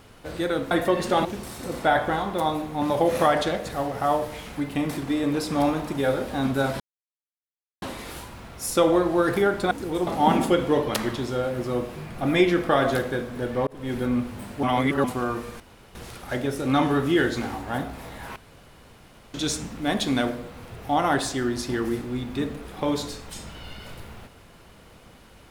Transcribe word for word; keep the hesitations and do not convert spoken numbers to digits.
Get a, I focused on a background on, on the whole project, how, how we came to be in this moment together. And uh, so we're, we're here tonight a little On Foot Brooklyn, which is a, is a, a major project that, that both of you have been working on for, I guess, a number of years now, right? Just mention that on our series here, we, we did host